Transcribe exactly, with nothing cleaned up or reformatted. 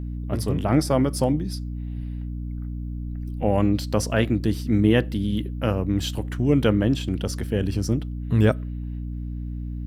Also mhm. langsame Zombies. Und dass eigentlich mehr die ähm, Strukturen der Menschen das Gefährliche sind. Ja.